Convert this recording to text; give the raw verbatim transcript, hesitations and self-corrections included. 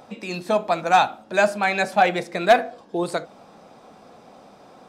तीन सौ पंद्रह प्लस माइनस फाइव इसके अंदर हो सकता है।